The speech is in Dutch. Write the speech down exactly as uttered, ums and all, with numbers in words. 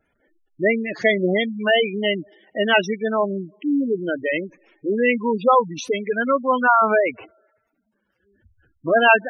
Neem geen hemd mee. Neem, en als ik er dan natuurlijk naar denk, dan denk ik, hoezo, die stinken dan ook wel na een week. Maar